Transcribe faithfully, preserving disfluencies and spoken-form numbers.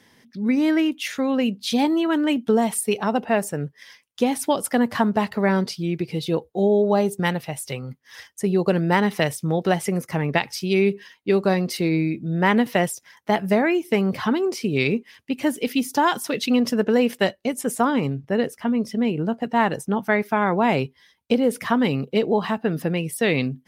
really, truly, genuinely bless the other person, guess what's going to come back around to you, because you're always manifesting. So you're going to manifest more blessings coming back to you. You're going to manifest that very thing coming to you, because if you start switching into the belief that it's a sign that it's coming to me, look at that, it's not very far away, it is coming, it will happen for me soon.